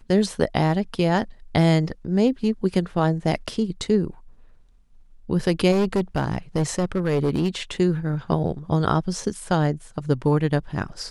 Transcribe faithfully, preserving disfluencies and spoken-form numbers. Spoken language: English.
there's the attic yet, and maybe we can find that key too. With a gay goodbye, they separated, each to her home on opposite sides of the boarded-up house.